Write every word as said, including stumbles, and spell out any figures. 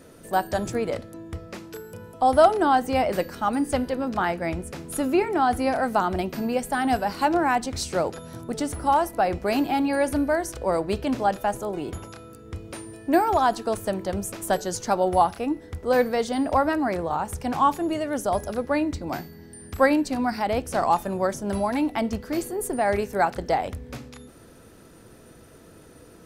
left untreated. Although nausea is a common symptom of migraines, severe nausea or vomiting can be a sign of a hemorrhagic stroke, which is caused by a brain aneurysm burst or a weakened blood vessel leak. Neurological symptoms such as trouble walking, blurred vision, or memory loss can often be the result of a brain tumor. Brain tumor headaches are often worse in the morning and decrease in severity throughout the day.